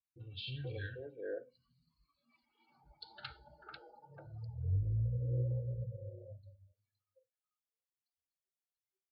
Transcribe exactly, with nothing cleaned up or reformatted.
machine here. here.